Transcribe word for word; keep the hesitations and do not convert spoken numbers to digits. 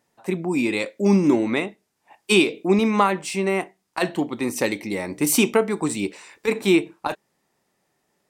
attribuire un nome e un'immagine al tuo potenziale cliente. Sì, proprio così, perché